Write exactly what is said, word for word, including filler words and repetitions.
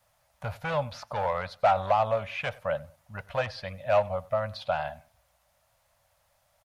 The film score is by Lalo Schifrin, replacing Elmer Bernstein.